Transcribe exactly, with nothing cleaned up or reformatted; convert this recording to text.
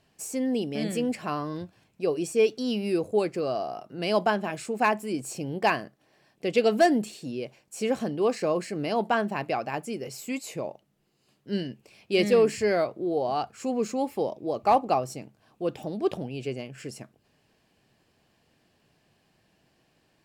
心里面经常有一些抑郁或者没有办法抒发自己情感的这个问题，其实很多时候是没有办法表达自己的需求。嗯，也就是我舒不舒服，我高不高兴，我同不同意这件事情。